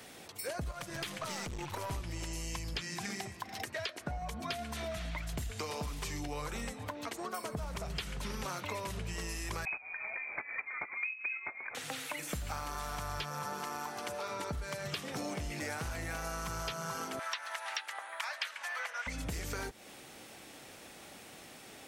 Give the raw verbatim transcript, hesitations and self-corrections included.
You call me Billy. Don't you worry. Hakuna Matata. My combi, my. If I beg Buliliaya. If I